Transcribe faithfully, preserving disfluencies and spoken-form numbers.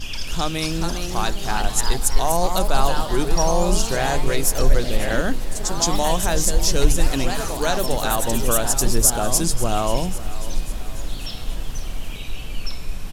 Coming podcast. It's all about RuPaul's Drag Race over there. Jamal has chosen an incredible album for us to discuss as well.